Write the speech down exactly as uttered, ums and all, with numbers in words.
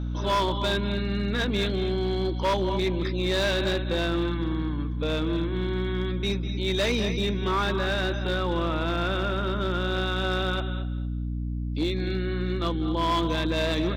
خافن من قوم خيانة فانبذ إليهم على سواء إن الله لا